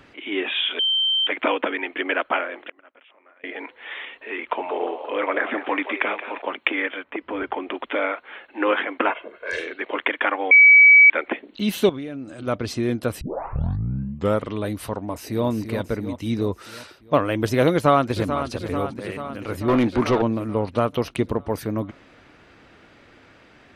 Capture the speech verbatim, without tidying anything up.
y es afectado también en primera parte, en primera persona, y en, eh, como organización política por cualquier tipo de conducta no ejemplar eh, de cualquier cargo importante. Hizo bien la presidenta ver la información que ha permitido, bueno, la investigación que estaba antes en marcha, pero eh, recibió un impulso con los datos que proporcionó